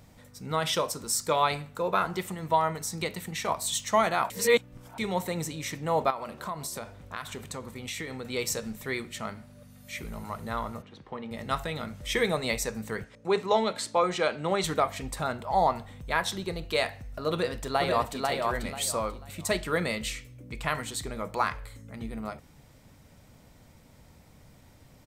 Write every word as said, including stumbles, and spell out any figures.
Some nice shots of the sky. Go about in different environments and get different shots. Just try it out. There's a few more things that you should know about when it comes to astrophotography and shooting with the A seven three, which I'm shooting on right now. I'm not just pointing it at nothing, I'm shooting on the A seven three. With long exposure noise reduction turned on, you're actually going to get a little bit of a delay a after delay you take your image. So if you take your image, your camera's just going to go black and you're going to be like,